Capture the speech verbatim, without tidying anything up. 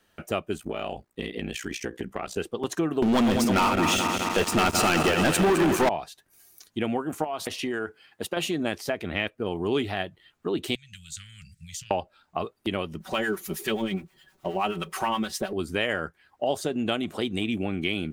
up as well in, in this restricted process. But let's go to the one that's not that's not signed yet, and that's Morgan Frost. You know, Morgan Frost last year, especially in that second half, Bill, really had really came into his own. We saw, uh, you know, the player fulfilling a lot of the promise that was there. All said and done, he played in eighty-one games.